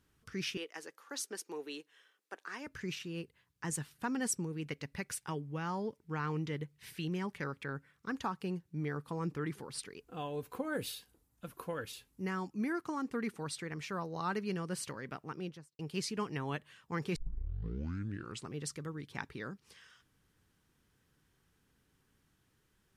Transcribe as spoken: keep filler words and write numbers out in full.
appreciate as a Christmas movie, but I appreciate as a feminist movie that depicts a well-rounded female character. I'm talking Miracle on thirty-fourth Street. Oh, of course. Of course. Now, Miracle on thirty-fourth Street, I'm sure a lot of you know the story, but let me just, in case you don't know it, or in case years, let me just give a recap here.